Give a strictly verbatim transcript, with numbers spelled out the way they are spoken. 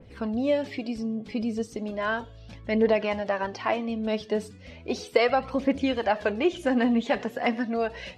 von mir für, diesen, für dieses Seminar, wenn du da gerne daran teilnehmen möchtest. Ich selber profitiere davon nicht, sondern ich habe das einfach nur